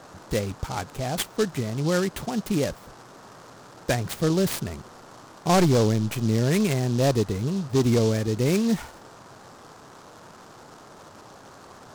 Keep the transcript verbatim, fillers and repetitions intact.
Day podcast for January twentieth. Thanks for listening. Audio engineering and editing, video editing,